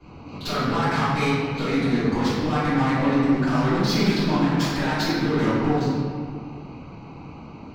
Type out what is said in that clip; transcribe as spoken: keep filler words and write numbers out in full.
So my copy, the interview, of course, black and white, or you can color. You'll see just a moment. It actually really a rules.